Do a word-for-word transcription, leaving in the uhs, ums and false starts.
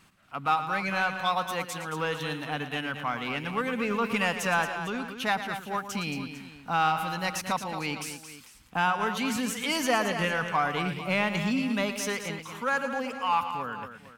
about bringing up politics and religion at a dinner party. And then we're going to be looking at uh, Luke chapter fourteen uh, for the next couple weeks, uh, where Jesus is at a dinner party, and he makes it incredibly awkward